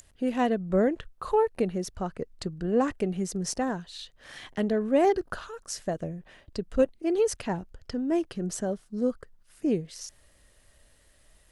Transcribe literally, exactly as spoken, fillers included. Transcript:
He had a burnt cork in his pocket to blacken his moustache, and a red cock's feather to put in his cap to make himself look fierce.